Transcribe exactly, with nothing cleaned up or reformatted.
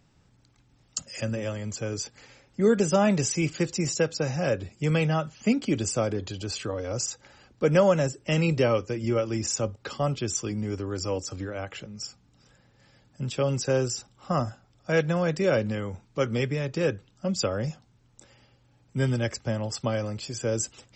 And the alien says, "You are designed to see fifty steps ahead. You may not think you decided to destroy us, but no one has any doubt that you at least subconsciously knew the results of your actions." And Chon says, "Huh, I had no idea I knew, but maybe I did. I'm sorry." And then the next panel, smiling, she says,